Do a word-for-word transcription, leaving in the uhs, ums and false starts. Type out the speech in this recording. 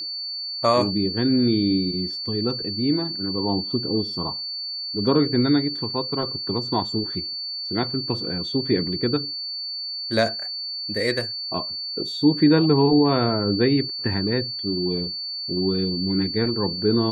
اه. وبيغني ستايلات قديمة، أنا ببقى مبسوط أوي الصراحة. لدرجة إن أنا جيت في فترة كنت بسمع صوفي. سمعت أنت ص- آه، صوفي قبل كده؟ لا، ده ايه ده؟ آه. الصوفي ده اللي هو زي ابتهالات و... ومناجاة لربنا.